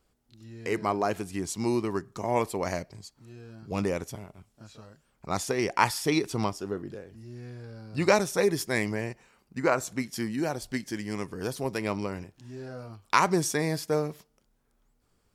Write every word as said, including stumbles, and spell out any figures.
Yeah. My life is getting smoother regardless of what happens. Yeah. One day at a time. That's right. And I say it. I say it to myself every day. Yeah. You got to say this thing, man. You got to speak to, you got to speak to the universe. That's one thing I'm learning. Yeah. I've been saying stuff